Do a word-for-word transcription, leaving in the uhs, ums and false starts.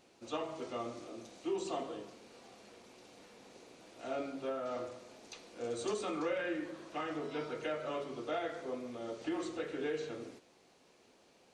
Jump the gun and do something. And uh, uh, Susan Ray kind of let the cat out of the bag on uh, pure speculation.